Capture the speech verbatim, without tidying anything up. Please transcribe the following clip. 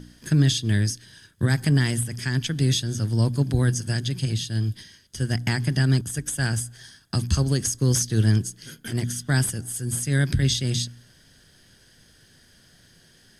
Commissioners recognize the contributions of local boards of education to the academic success of public school students and express its sincere appreciation